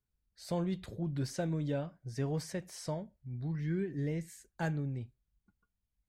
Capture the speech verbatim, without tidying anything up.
cent huit route de Samoyas, zéro sept, cent Boulieu-lès-Annonay